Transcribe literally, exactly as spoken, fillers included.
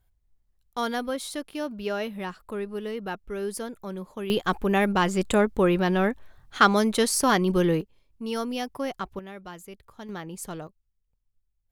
অনাৱশ্যকীয় ব্যয় হ্ৰাস কৰিবলৈ বা প্ৰয়োজন অনুসৰি আপোনাৰ বাজেটৰ পৰিমাণৰ সামঞ্জস্য আনিবলৈ নিয়মীয়াকৈ আপোনাৰ বাজেটখন মানি চলক।